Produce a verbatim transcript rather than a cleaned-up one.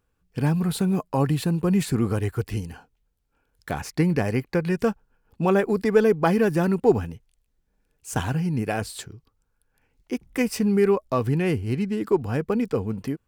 राम्रोसँग अडिसन पनि सुरु गरेको थिइनँ। कास्टिङ डाइरेक्टरले त मलाई उतिबेलै बाहिर जानु पो भने। साह्रै निराश छु। एकैछिन मेरो अभिनय हेरिदिएको भए पनि त हुन्थ्यो।